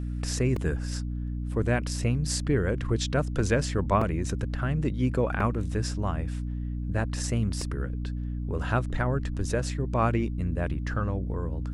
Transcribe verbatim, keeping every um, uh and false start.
Say this, for that same Spirit which doth possess your bodies at the time that ye go out of this life, that same Spirit will have power to possess your body in that eternal world.